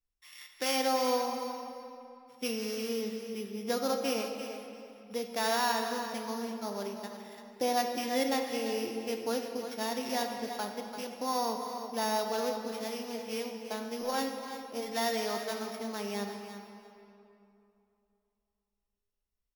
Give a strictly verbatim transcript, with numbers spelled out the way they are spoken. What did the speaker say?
Pero sí, sí, sí, yo creo que de cada álbum tengo mi favorita. Pero así de la que, que puedo escuchar y aunque pase el tiempo la vuelvo a escuchar y me sigue gustando igual, es la de Otra Noche en Miami.